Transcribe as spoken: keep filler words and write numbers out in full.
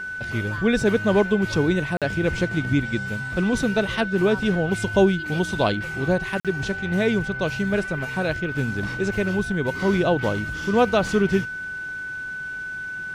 اخيرا، واللي سابتنا برضو متشوقين الحلقه الاخيره بشكل كبير جدا. فالموسم ده لحد دلوقتي هو نص قوي ونص ضعيف، وده هيتحدد بشكل نهائي يوم ستة وعشرين مارس لما الحلقه الاخيره تنزل، اذا كان الموسم يبقى قوي او ضعيف. ونودع ستوري تيل